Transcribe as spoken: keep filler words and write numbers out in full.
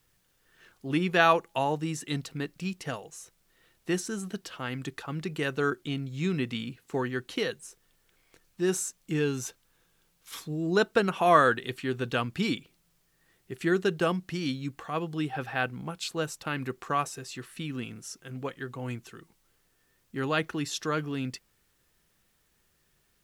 Leave out all these intimate details. This is the time to come together in unity for your kids. This is flippin' hard if you're the dumpee. If you're the dumpee, you probably have had much less time to process your feelings and what you're going through. You're likely struggling to